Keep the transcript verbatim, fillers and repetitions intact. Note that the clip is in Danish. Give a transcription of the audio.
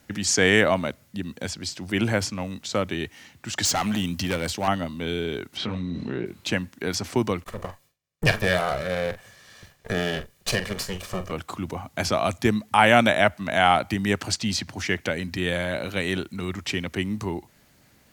vi sagde om, at jamen, altså, hvis du vil have sådan nogle, så er det, du skal sammenligne de der restauranter med sådan nogle øh, champ, altså fodboldklubber. Ja, det er øh, øh, Champions League fodboldklubber. Altså, og dem ejerne af dem er, det er mere prestigeprojekter, end det er reelt noget, du tjener penge på.